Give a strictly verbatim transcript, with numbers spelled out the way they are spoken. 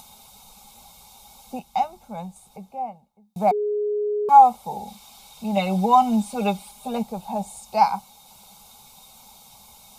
The Empress, again, is very powerful. You know, one sort of flick of her staff